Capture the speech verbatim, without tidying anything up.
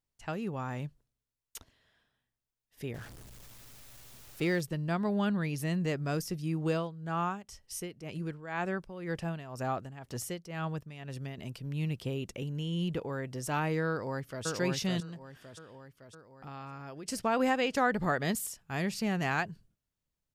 Tell you why. Fear. Fear is the number one reason that most of you will not sit down. You would rather pull your toenails out than have to sit down with management and communicate a need or a desire or a frustration, or a frustration, uh, which is why we have H R departments. I understand that.